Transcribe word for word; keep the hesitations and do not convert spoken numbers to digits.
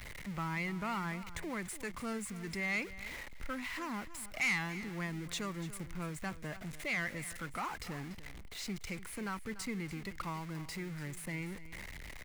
By and by, towards the close of the day, perhaps, and when the children suppose that the affair is forgotten, she takes an opportunity to call them to her, saying,